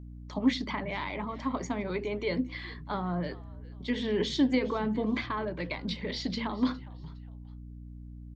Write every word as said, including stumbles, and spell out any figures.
同时谈恋爱，然后他好像有一点点，呃，就是世界观崩塌了的感觉，是这样吗？